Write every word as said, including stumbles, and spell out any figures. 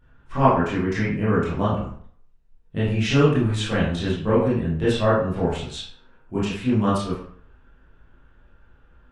proper to retreat nearer to London. And he showed to his friends his broken and disheartened forces, which a few months before